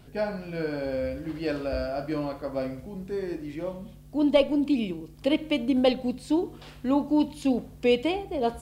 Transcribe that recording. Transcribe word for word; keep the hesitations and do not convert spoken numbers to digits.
Quand le, l'uviel abbiamo acabato in conte, diciamo? Conte contiglio, tre peddi in bel cuzzu, lo cuzzu petete, la